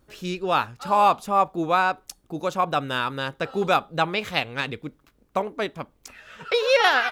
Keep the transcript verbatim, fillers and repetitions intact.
พีกว่ะชอบชอบกูว่ากูก็ชอบดำน้ำนะแต่กูแบบดำไม่แข็งอ่ะเดี๋ยวกูต้องไปแบบไอ้เหี้ย